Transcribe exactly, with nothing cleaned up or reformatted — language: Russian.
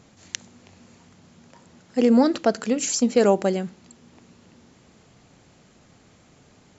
ремонт под ключ в симферополе